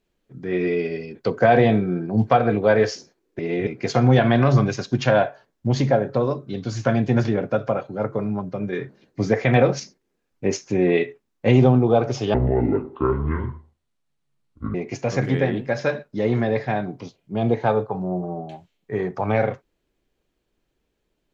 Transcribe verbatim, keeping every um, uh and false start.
de tocar en un par de lugares eh, que son muy amenos, donde se escucha música de todo, y entonces también tienes libertad para jugar con un montón de, pues, de géneros. Este, he ido a un lugar que se llama La Caña, eh, que está Ok. cerquita de mi casa, y ahí me dejan, pues me han dejado como eh, poner